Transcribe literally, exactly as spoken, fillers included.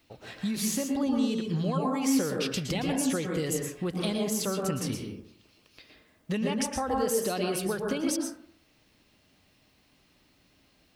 You simply need more research to demonstrate this with any certainty. The next part of this study is where things